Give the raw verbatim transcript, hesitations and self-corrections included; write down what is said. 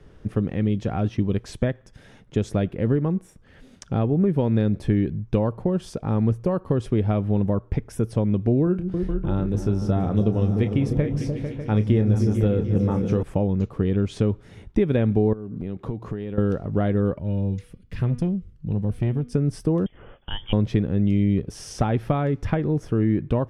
from Image as you would expect, just like every month. Uh, we'll move on then to Dark Horse. Um, with Dark Horse, we have one of our picks that's on the board, and this is uh, another one of Vicky's picks. And again, this is the, the manager following the creator. So David Embor, you know, co-creator, writer of Kanto, one of our favorites in store, launching a new sci-fi title through Dark